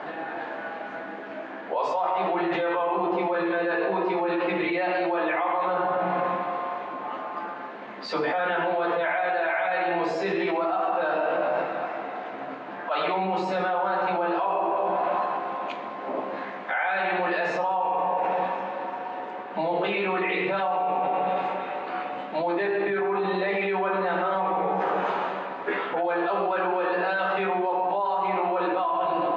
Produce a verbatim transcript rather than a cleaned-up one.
وصاحب الجبروت والملكوت والكبرياء والعظمة سبحانه وتعالى عالم السر وأخفى، قيوم السماوات والأرض، عالم الأسرار، مقيل العثار، مدبر الليل والنهار، هو الأول والآخر والظاهر والباطن،